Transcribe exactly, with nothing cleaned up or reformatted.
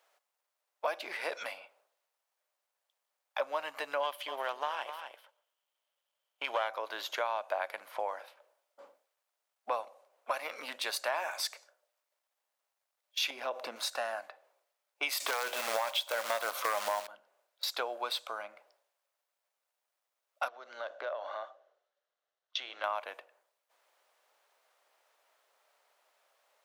Why'd you hit me? I wanted to know if you were alive. He waggled his jaw back and forth. Well, why didn't you just ask? She helped him stand. He stood and watched their mother for a moment, still whispering. I wouldn't let go, huh? G nodded.